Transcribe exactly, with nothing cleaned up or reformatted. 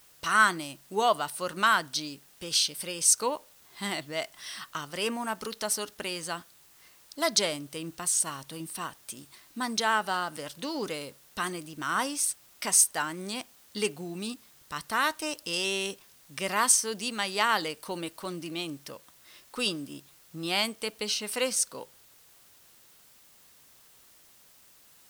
pane, uova, formaggi, pesce fresco, eh beh, avremo una brutta sorpresa. La gente in passato, infatti, mangiava verdure, pane di mais, castagne, legumi, patate e grasso di maiale come condimento. Quindi niente pesce fresco.